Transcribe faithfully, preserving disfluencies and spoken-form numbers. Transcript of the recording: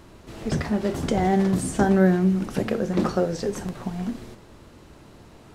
Here's kind of a den sunroom. Looks like it was enclosed at some point.